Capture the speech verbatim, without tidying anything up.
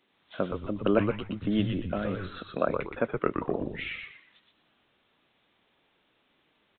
have the black beady eyes like peppercorns.